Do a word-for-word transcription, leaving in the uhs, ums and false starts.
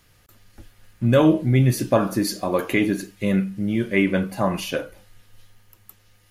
No municipalities are located in New Avon Township.